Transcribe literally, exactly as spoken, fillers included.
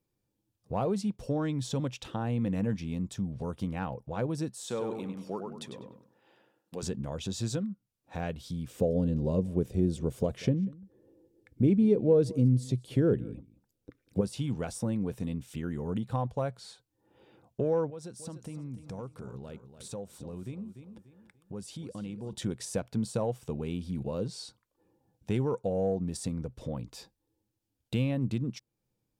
Why was he pouring so much time and energy into working out? Why was it so, so important to him? Was it narcissism? Had he fallen in love with his reflection? Maybe it was insecurity. Was he wrestling with an inferiority complex? Or was it something darker, like self-loathing? Was he unable to accept himself the way he was? They were all missing the point. Dan didn't